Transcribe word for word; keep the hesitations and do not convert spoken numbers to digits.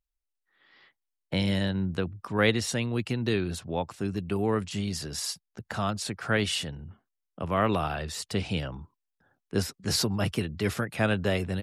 And the greatest thing we can do is walk through the door of Jesus, the consecration of our lives to Him. This this will make it a different kind of day than